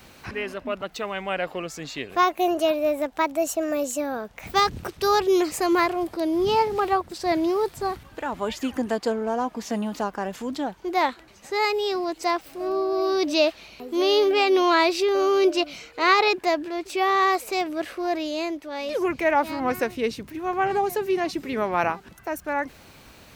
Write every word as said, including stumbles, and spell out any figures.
De zăpadă cea mai mare, acolo sunt și ele. Fac înger de zăpadă și mă joc. Fac cu turn să mă arunc în el, mă dau cu săniuță. Bravo, știi cântăcelul ăla cu săniuța care fuge? Da. Săniuța fuge, mimbre nu ajunge, are tăblucioase, vârfuri întoaie. Sigur că era frumos să fie și primăvara, dar o să vină și primăvara. Asta speram.